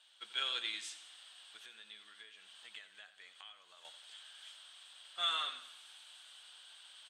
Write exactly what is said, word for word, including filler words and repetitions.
abilities within the new revision. Again, that being auto level. Um,